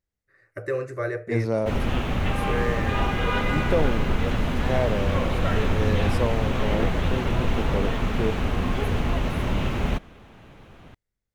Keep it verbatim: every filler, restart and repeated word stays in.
Até onde vale a pena. Exato. Isso é importante. Então, cara, é, é só uma outra pergunta, cara, porque